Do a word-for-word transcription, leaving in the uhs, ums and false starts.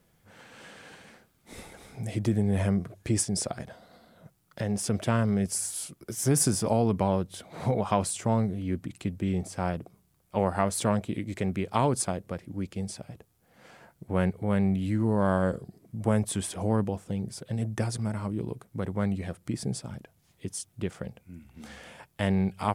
he didn't have peace inside. And sometimes it's this is all about how strong you be, could be inside, or how strong you, you can be outside but weak inside. When when you are went through horrible things, and it doesn't matter how you look, but when you have peace inside, it's different. Mm-hmm. And